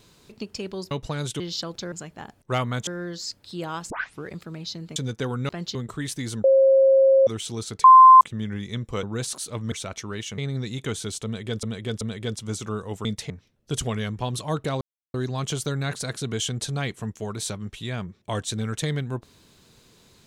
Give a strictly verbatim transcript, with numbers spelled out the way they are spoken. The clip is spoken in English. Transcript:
picnic tables, no plans to shelters like that. Rao mentioned kiosks for information. Things. And that there were no benches to increase these other solicitation community input risks of saturation, maintaining the ecosystem against against against visitor over maintain. The twenty M Palms Art Gallery launches their next exhibition tonight from four to seven p.m. Arts and Entertainment. Rep-